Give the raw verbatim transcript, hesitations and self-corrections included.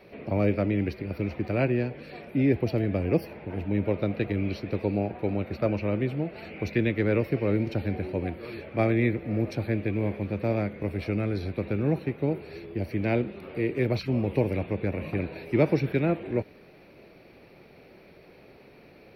Vamos a ver también investigación hospitalaria y después también va a haber ocio, porque es muy importante que en un distrito como, como el que estamos ahora mismo, pues tiene que haber ocio porque hay mucha gente joven. Va a venir mucha gente nueva contratada, profesionales del sector tecnológico y al final eh, va a ser un motor de la propia región y va a posicionar los